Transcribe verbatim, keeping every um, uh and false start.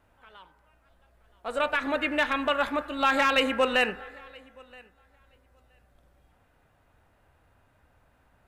হযরত আহমদ ইবনে হাম্বল রাহমাতুল্লাহি আলাইহি বললেন